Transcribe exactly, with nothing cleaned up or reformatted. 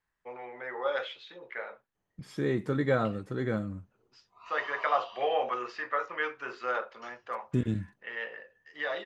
no meio oeste, assim, cara. Sei, tô ligado, tô ligado. Sabe aquelas bombas, assim, parece no meio do deserto, né? Então, Sim. é, e aí